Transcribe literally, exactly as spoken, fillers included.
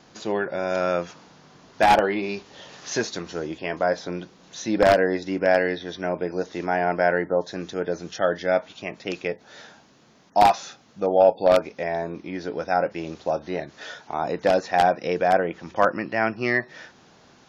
sort of battery system to it. You can't buy some C batteries, D batteries. There's no big lithium-ion battery built into it. It doesn't charge up. You can't take it off the wall plug and use it without it being plugged in. Uh, it does have a battery compartment down here.